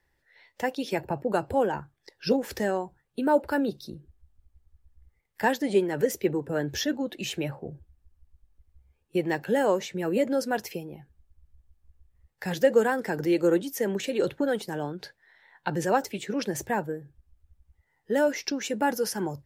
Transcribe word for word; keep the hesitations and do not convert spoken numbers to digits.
takich jak papuga Pola, żółw Teo i małpka Miki. Każdy dzień na wyspie był pełen przygód i śmiechu. Jednak Leoś miał jedno zmartwienie. Każdego ranka, gdy jego rodzice musieli odpłynąć na ląd, aby załatwić różne sprawy, Leoś czuł się bardzo samotny.